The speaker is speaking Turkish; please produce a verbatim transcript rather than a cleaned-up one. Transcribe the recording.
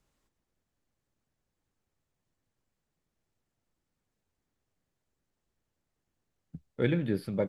Öyle mi diyorsun? Bak